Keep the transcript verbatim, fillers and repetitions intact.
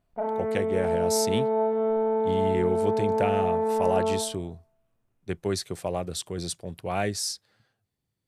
Qualquer guerra é assim. E eu vou tentar falar disso depois que eu falar das coisas pontuais.